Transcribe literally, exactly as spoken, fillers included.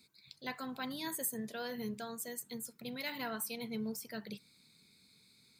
La compañía se centró desde entonces en sus primeras grabaciones de música cristiana.